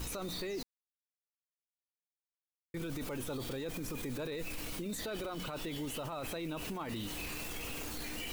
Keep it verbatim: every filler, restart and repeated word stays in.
ಸಂಸ್ಥೆ ಅಭಿವೃದ್ಧಿಪಡಿಸಲು ಪ್ರಯತ್ನಿಸುತ್ತಿದ್ದರೆ ಇನ್ಸ್ಟಾಗ್ರಾಂ ಖಾತೆಗೂ ಸಹ ಸೈನ್ ಅಪ್ ಮಾಡಿ.